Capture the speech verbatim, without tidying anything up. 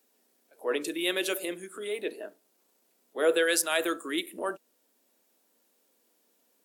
according to the image of him who created him, where there is neither Greek nor Jew,